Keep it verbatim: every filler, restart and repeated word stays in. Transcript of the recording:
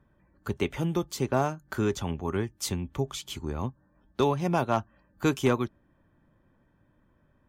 그때 편도체가 그 정보를 증폭시키고요. 또 해마가 그 기억을